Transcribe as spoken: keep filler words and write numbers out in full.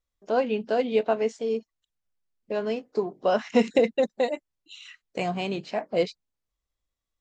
todinho, todo dia pra ver se eu não entupa. Tenho rinite alérgica.